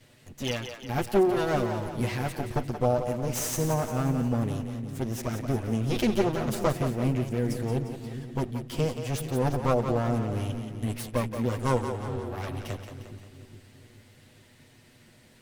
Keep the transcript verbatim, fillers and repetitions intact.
Yeah. After uh, you have to put the ball at least semi on the money for this guy to do it. I mean, he can get around the stuff. His range is very good, but you can't just throw the ball blindly and expect to be like, oh, right, and catch it.